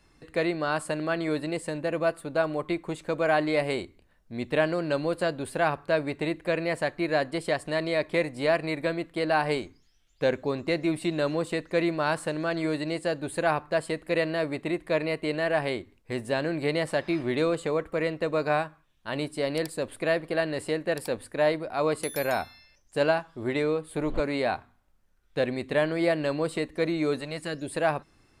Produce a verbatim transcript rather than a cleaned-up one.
शेतकरी महासन्मान योजनेसंदर्भात सुद्धा मोठी खुशखबर आली आहे। मित्रांनो, नमोचा दुसरा हप्ता वितरित करण्यासाठी राज्य शासनाने अखेर जी आर निर्गमित केला आहे। तर कोणत्या दिवशी नमो शेतकरी महासन्मान योजनेचा दुसरा हप्ता शेतकऱ्यांना वितरित करण्यात येणार आहे हे जाणून घेण्यासाठी व्हिडिओ शेवटपर्यंत बघा आणि चॅनल सबस्क्राइब केला नसेल तर सबस्क्राइब अवश्य करा। चला व्हिडिओ सुरू करूया। तर मित्रांनो, या नमो शेतकरी योजनेचा दुसरा हप्ता